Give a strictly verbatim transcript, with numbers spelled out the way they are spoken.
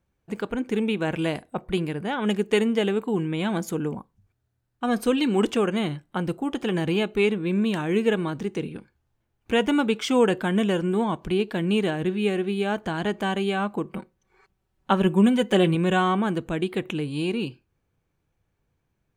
அதுக்கப்புறம் திரும்பி வரல அப்படிங்கிறத அவனுக்கு தெரிஞ்ச அளவுக்கு உண்மையாக அவன் சொல்லுவான். அவன் சொல்லி முடிச்ச உடனே அந்த கூட்டத்தில் நிறைய பேர் விம்மி அழுகிற மாதிரி தெரியும். பிரதம பிக்ஷுவோட கண்ணிலிருந்தும் அப்படியே கண்ணீர் அருவி அருவியா தார தாரையா கொட்டும். அவர் குனிஞ்ச தலை நிமிராமல் அந்த படிக்கட்டில் ஏறி